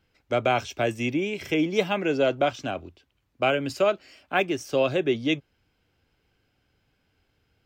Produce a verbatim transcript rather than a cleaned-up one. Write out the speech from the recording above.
و بخش پذیری خیلی هم رضایت بخش نبود. برای مثال اگه صاحب یک